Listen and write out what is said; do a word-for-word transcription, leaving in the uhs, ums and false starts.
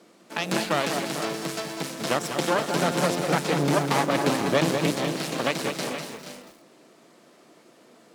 Einschalten. Das bedeutet, dass das Plugin nur arbeitet, wenn ich spreche.